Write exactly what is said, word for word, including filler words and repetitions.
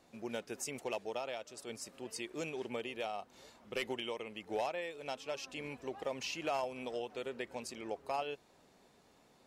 Îmbunătățim colaborarea acestor instituții în urmărirea bregurilor în vigoare. În același timp lucrăm și la un, o hotărâre de Consiliu Local